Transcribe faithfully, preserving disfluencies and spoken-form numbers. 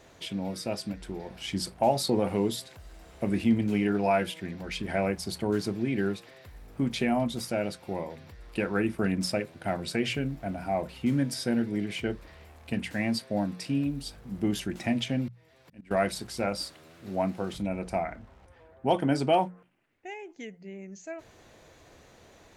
assessment tool. She's also the host of the Human Leader live stream, where she highlights the stories of leaders who challenge the status quo. Get ready for an insightful conversation on how human-centered leadership can transform teams, boost retention, and drive success one person at a time. Welcome, Isabel. Thank you, Dean. So